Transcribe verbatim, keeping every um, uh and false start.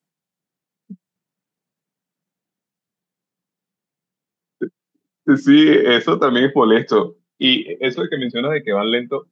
Sí, eso también es molesto. Y eso de que mencionas de que van lento,